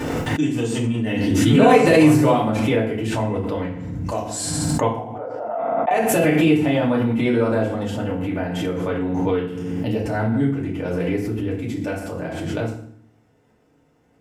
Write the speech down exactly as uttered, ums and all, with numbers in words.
Üdvözlünk mindenkit! Jaj, de izgalmas, kérek egy kis hangot, Tomi. Kapsz. Kap. Egyszerre két helyen vagyunk élőadásban, és nagyon kíváncsiak vagyunk, hogy egyáltalán működik-e az egész, úgyhogy egy kicsit tesztadás is lesz.